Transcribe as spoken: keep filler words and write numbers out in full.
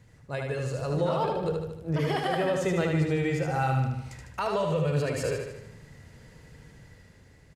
Like there's a lot. No. Of, have you ever seen like these movies? Um, I love them. It was like so.